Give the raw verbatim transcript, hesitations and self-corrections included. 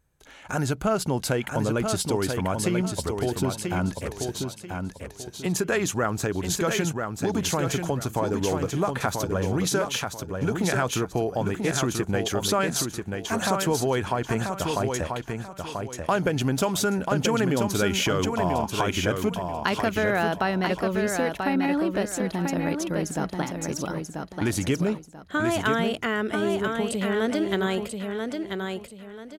and is a personal take and on the latest stories from our team of reporters and editors. and editors. In today's roundtable discussion, round we'll be trying to quantify the role that luck has to play in research, looking at how to report on the iterative nature of science, and how to avoid hyping the high-tech. I'm Benjamin Thompson, and joining me on today's show are Heidi Ledford. I cover uh, biomedical research primarily, but sometimes I write stories about plants as well. Lizzie Gibney. Hi, I am a reporter here in London, and I...